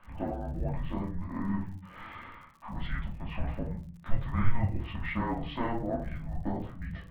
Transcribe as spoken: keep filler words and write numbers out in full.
worden zijn, uh, gebaseerd op een soort van culturele of sociale samenhang in een bepaald gebied.